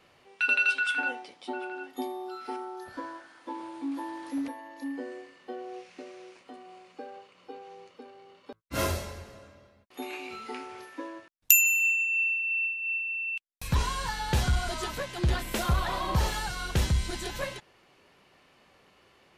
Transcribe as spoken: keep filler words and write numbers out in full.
Чуть-чуть, чуть-чуть.